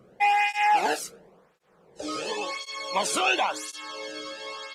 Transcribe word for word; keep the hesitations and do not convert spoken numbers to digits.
Was? Was soll das?